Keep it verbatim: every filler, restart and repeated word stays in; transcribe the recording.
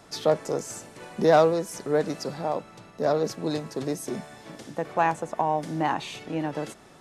Instructors, they are always ready to help. They are always willing to listen. The classes all mesh, you know, those